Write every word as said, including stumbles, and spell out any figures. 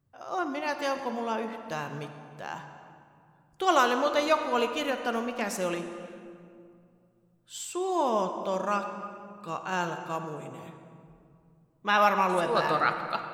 On minä tiedä, onko mulla yhtään mitään. Tuolla oli muuten joku oli kirjoittanut, mikä se oli. Suotorakka L. Kamuinen. Mä varmaan luen Suotorakka.